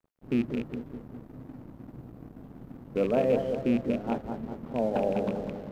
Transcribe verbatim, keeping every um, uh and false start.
speaker. The last speaker I call